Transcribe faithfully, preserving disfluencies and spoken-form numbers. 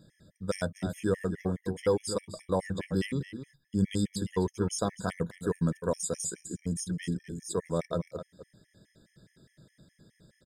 that if you are going to close a large deal, you need to go through some kind of procurement process. It needs to be sort of a, a,